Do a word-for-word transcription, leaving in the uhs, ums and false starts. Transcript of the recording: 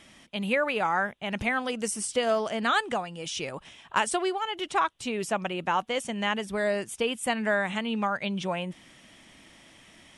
And here we are, and apparently this is still an ongoing issue. Uh, so we wanted to talk to somebody about this, and that is where State Senator Henry Martin joins.